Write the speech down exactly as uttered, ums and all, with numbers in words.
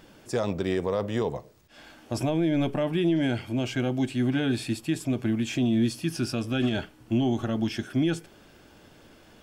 Андрея Воробьева. Основными направлениями в нашей работе являлись, естественно, привлечение инвестиций, создание новых рабочих мест.